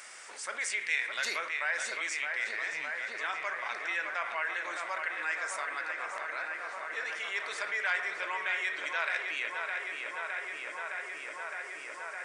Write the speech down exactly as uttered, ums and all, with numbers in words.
सभी सीटें लगभग प्राय सभी सीटें जहां पर भारतीय जनता पार्टी को इस बार कठिनाई का सामना करना पड़ रहा है। ये देखिए, ये तो सभी राजनीतिक दलों में ये दुविधा रहती है।